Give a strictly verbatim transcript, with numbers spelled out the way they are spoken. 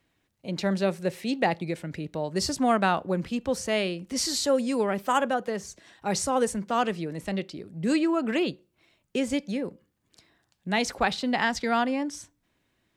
in terms of the feedback you get from people. This is more about when people say, this is so you, or I thought about this, or I saw this and thought of you, and they send it to you. Do you agree? Is it you? Nice question to ask your audience.